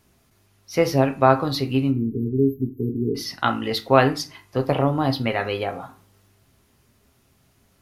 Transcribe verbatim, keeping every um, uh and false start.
Cèsar va aconseguir innumerables victòries amb les quals tota Roma es meravellava.